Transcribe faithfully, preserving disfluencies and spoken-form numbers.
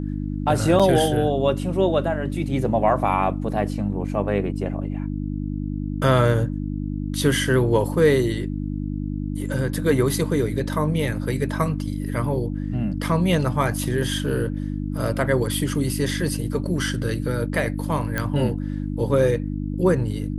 啊，行，嗯，确实。我我我听说过，但是具体怎么玩法不太清楚，稍微给介绍一下。嗯，就是我会，呃，这个游戏会有一个汤面和一个汤底，然后嗯汤面的话其实是，呃，大概我叙述一些事情，一个故事的一个概况，然后嗯我会问你